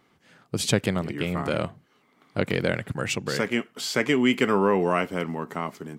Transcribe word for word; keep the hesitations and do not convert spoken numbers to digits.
Let's check in on yeah, the game, fine. though. Okay, they're in a commercial break. Second second week in a row where I've had more confidence